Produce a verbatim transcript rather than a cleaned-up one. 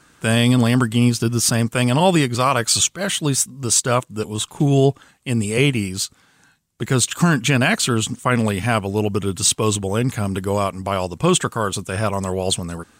thing, and Lamborghinis did the same thing, and all the exotics, especially the stuff that was cool in the eighties, because current Gen Xers finally have a little bit of disposable income to go out and buy all the poster cards that they had on their walls when they were